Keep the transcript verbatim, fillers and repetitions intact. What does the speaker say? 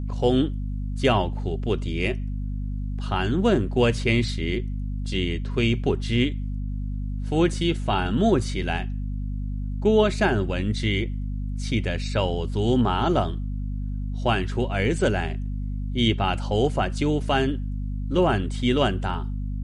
空，叫苦不迭。盘问郭谦时，只推不知。夫妻反目起来，郭善闻之，气得手足麻冷，唤出儿子来，一把头发揪翻，乱踢乱打。